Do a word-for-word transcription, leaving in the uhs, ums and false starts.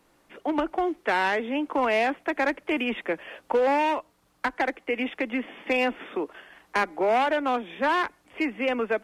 uma contagem com esta característica, com a característica de censo. Agora nós já fizemos a